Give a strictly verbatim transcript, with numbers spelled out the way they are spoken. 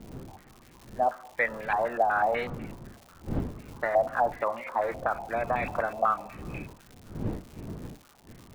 นับเป็นหลายหลายแสนอสงไขยกับและได้กระมัง